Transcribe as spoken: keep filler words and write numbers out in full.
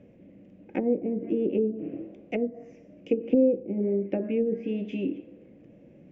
I S E A, S K K and W C G.